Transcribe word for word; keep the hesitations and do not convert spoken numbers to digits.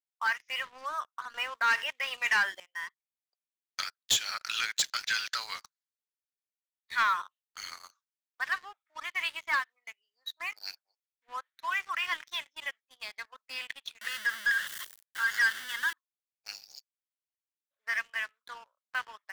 और फिर वो हमें उड़ा के दही में डाल देना है। अच्छा, जलता हुआ? हाँ, हाँ। मतलब वो पूरे तरीके से आग नहीं लगेगी उसमें, वो थोड़ी थोड़ी हल्की हल्की लगती है जब वो तेल की छींटे इधर उधर आ जाती है ना गरम गरम, तो तब होता